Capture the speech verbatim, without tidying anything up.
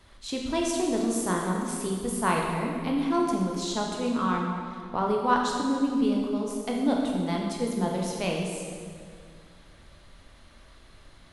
She placed her little son on the seat beside her and held him with sheltering arm, while he watched the moving vehicles and looked from them to his mother's face.